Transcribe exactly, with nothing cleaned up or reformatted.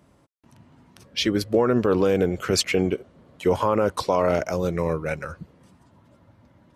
She was born in Berlin and christened Johanna Clara Eleanor Renner.